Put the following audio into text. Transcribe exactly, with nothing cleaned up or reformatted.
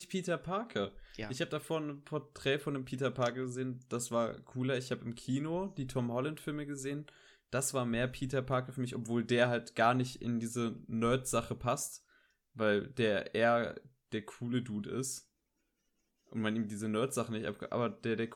Peter Parker. Ja. Ich habe davor ein Porträt von einem Peter Parker gesehen, das war cooler. Ich habe im Kino die Tom Holland-Filme gesehen. Das war mehr Peter Parker für mich, obwohl der halt gar nicht in diese Nerd-Sache passt, weil der eher der coole Dude ist. Und man ihm diese Nerd-Sache nicht abge... Aber der, der